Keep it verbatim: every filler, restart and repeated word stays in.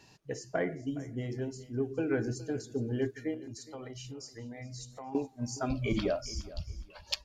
Despite these reasons, local resistance to military installations remained strong in some areas.